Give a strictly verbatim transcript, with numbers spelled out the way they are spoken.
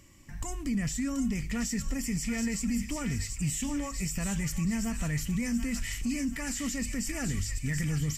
Combinación de clases presenciales y virtuales, y solo estará destinada para estudiantes y en casos especiales, ya que los docentes